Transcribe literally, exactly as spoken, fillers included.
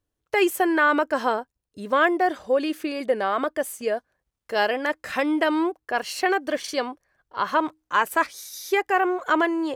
टैसन्नामकः Evander होलीफ़ील्ड् नामकस्य कर्णखण्डं कर्षणदृश्यम् अहम् असह्यकरम् अमन्ये।